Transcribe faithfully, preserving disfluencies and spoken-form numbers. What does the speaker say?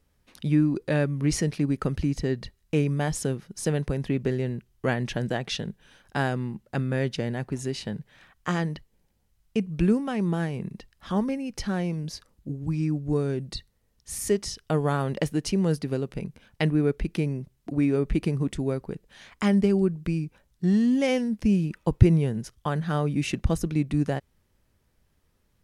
You um, recently we completed a massive seven point three billion rand transaction, um, a merger and acquisition. And it blew my mind how many times we would sit around as the team was developing and we were picking we were picking who to work with, and there would be lengthy opinions on how you should possibly do that.